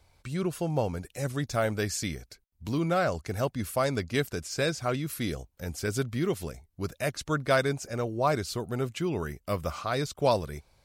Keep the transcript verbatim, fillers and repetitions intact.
beautiful moment every time they see it. Blue Nile can help you find the gift that says how you feel and says it beautifully, with expert guidance and a wide assortment of jewelry of the highest quality.